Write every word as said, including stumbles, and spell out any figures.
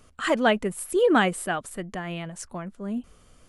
"I'd like to see myself," said Diana scornfully.